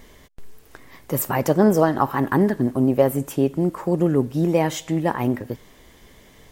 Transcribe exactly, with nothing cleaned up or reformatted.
Des Weiteren sollen auch an anderen Universitäten Kurdologie-Lehrstühle eingerichtet werden.